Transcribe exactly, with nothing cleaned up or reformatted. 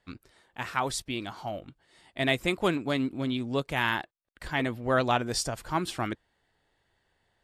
a house being a home. And I think when when when you look at kind of where a lot of this stuff comes from,